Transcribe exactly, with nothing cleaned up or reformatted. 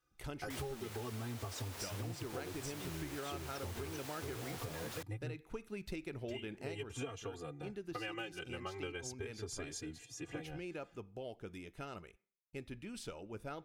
countries who directed him to figure out how to bring the market reforms that had quickly taken hold in agriculture into the cities and state-owned enterprises, which made up the bulk of the economy, and to do so without